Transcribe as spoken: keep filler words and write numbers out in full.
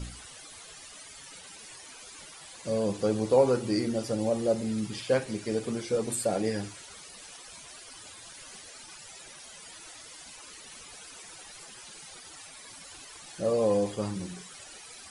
اه طيب، وتقعد قد ايه مثلا، ولا بال- بالشكل كده كل شويه ابص عليها؟ اه فاهمك.